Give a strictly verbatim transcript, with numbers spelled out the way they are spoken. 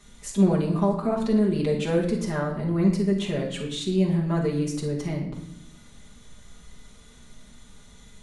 Next morning, Holcroft and Alida drove to town and went to the church which she and her mother used to attend.